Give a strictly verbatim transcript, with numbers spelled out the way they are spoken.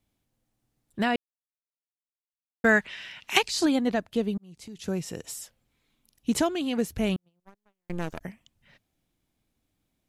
Now, actually ended up giving me two choices. He told me he was paying me one way or another.